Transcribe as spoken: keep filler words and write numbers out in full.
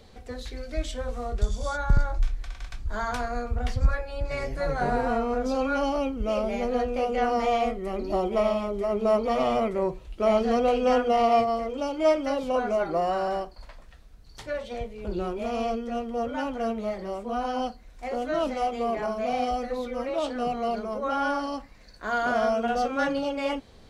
sur des chevaux de bois, embrasse-moi Ninette, embrasse-moi, Ninette tes gamètes, Ninette, Ninette, ce que j'ai vu Ninette pour la première fois, elle faisait des gamètes sur les chevaux de bois, embrasse-moi Ninette.